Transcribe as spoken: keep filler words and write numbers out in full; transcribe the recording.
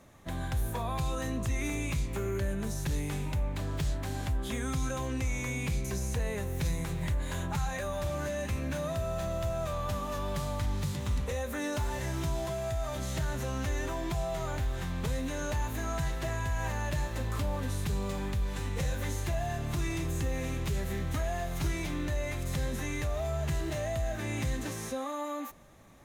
falling deeper in the sleep. You don't need to say a thing, I already know. Every light in the world shines a little more when you're laughing like that at the corner store. Every step we take, every breath we make turns the ordinary into something